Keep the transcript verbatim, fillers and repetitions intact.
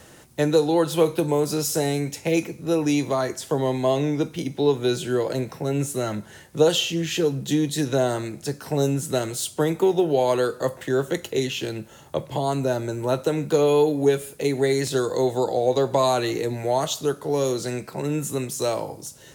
And the Lord spoke to Moses, saying, take the Levites from among the people of Israel and cleanse them. Thus you shall do to them to cleanse them. Sprinkle the water of purification upon them, and let them go with a razor over all their body, and wash their clothes and cleanse themselves.